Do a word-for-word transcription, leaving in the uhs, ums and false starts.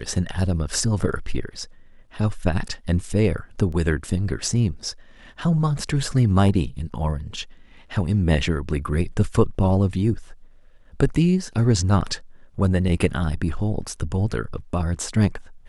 an atom of silver appears. How fat and fair the withered finger seems! How monstrously mighty in orange! How immeasurably great the football of youth! But these are as naught when the naked eye beholds the boulder of barred strength,